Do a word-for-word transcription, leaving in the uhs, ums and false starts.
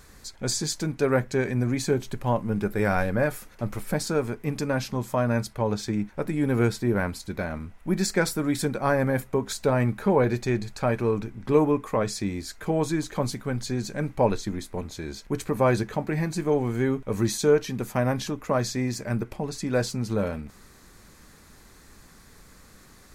Assistant Director in the Research Department at the I M F and Professor of International Finance Policy at the University of Amsterdam. We discuss the recent I M F book Stein co-edited titled Global Crises, Causes, Consequences and Policy Responses, which provides a comprehensive overview of research into financial crises and the policy lessons learned.